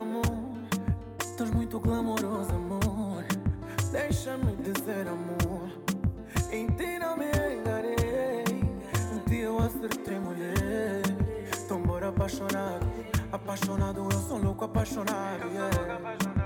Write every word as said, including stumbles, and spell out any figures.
amor, estás muito glamouroso, amor. Deixa-me dizer, amor, em ti não me enganei. Em ti eu acertei, mulher. Então bora apaixonado, apaixonado, eu sou louco apaixonado, yeah.